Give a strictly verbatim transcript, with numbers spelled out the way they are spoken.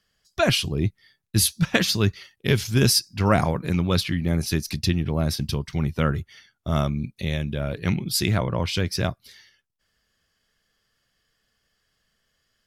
especially, especially if this drought in the western United States continue to last until twenty thirty. Um, and, uh, and we'll see how it all shakes out.